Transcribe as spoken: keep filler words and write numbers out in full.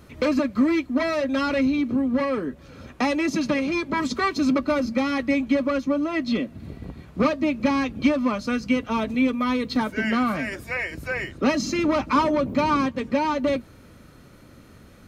is a Greek word, not a Hebrew word. And this is the Hebrew scriptures because God didn't give us religion. What did God give us? Let's get uh, Nehemiah chapter say, nine. Say, say, say. Let's see what our God, the God that